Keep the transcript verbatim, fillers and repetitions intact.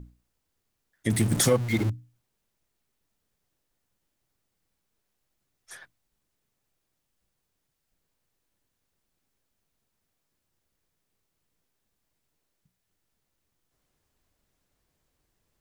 انت بتربي ايه؟